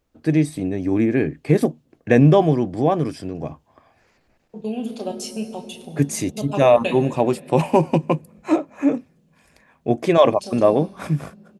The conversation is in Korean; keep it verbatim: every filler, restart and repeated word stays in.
드릴 수 있는 요리를 계속 랜덤으로 무한으로 주는 거야. 어, 너무 좋다. 나 지금 가고 싶어. 그치, 나 진짜 너무 바꿀래. 가고 싶어. 오키나와로 진짜 바꾼다고? 대박.